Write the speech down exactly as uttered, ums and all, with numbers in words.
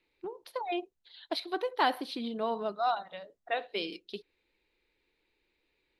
Não sei. Acho que eu vou tentar assistir de novo agora pra ver. Que...